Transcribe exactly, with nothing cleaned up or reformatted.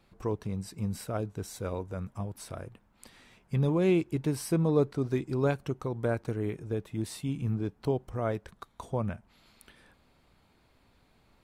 proteins inside the cell than outside. In a way, it is similar to the electrical battery that you see in the top right corner.